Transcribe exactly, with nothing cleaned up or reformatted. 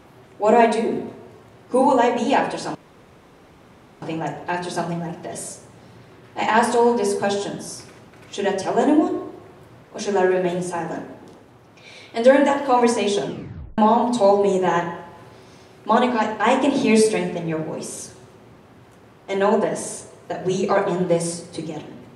What do I do? Who will I be after something like, after something like this? I asked all of these questions. Should I tell anyone? Or should I remain silent? And during that conversation, Mom told me that, Monica, I can hear strength in your voice. And know this, that we are in this together.